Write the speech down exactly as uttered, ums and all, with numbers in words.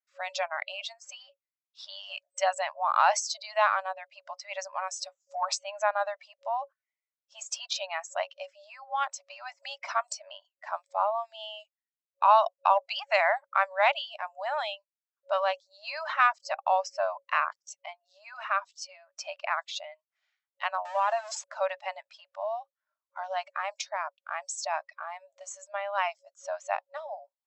infringe on our agency. He doesn't want us to do that on other people too. He doesn't want us to force things on other people. He's teaching us, like, if you want to be with me, come to me. Come follow me. I'll I'll be there. I'm ready. I'm willing. But, like, you have to also act, and you have to take action. And a lot of codependent people are like, I'm trapped, I'm stuck, I'm, this is my life, it's so sad. No,